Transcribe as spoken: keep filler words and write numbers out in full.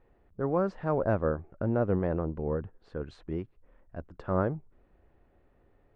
There was, however, another man on board, so to speak, at the time.